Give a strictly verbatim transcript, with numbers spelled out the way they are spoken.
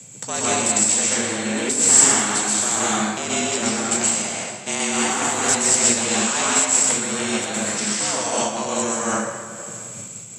plugins configured from any drummer, and I found this to be the highest degree of control over